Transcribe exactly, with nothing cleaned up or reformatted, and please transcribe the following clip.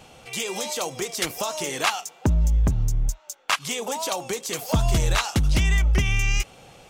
Get with your bitch and fuck it up. Get with your bitch and fuck it up.